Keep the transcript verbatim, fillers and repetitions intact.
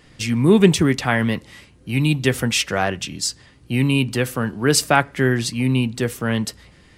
As you move into retirement, you need different strategies. You need different risk factors. You need different